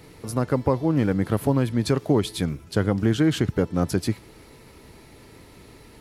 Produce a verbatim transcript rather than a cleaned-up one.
Знакам пагоні ля мікрафона Зміцер Косцін. Цягам бліжэйшых пятнаццаці